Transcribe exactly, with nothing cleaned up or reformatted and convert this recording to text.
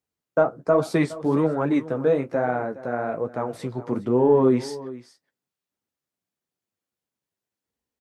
Tá, tá o seis por um ali também? Tá, tá, ou tá um cinco por dois?